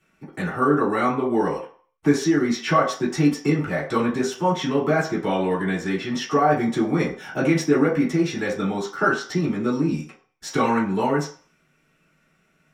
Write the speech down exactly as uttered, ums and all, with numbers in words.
and heard around the world. The series charts the tape's impact on a dysfunctional basketball organization striving to win against their reputation as the most cursed team in the league. Starring Lawrence